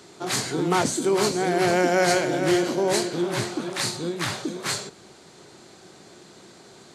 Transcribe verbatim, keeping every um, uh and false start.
مستونه میخوام